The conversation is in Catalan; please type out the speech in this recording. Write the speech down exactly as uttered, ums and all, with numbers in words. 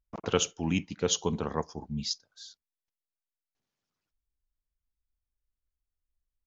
altres polítiques contrareformistes.